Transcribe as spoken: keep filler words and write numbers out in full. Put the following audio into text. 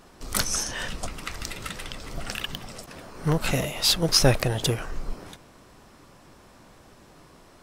Okay, so what's that gonna do?